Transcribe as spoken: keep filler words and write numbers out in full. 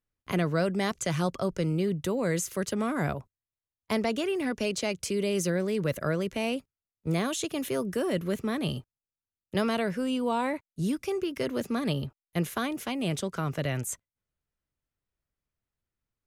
and a roadmap to help open new doors for tomorrow. And by getting her paycheck two days early with Early Pay, now she can feel good with money. No matter who you are, you can be good with money and find financial confidence.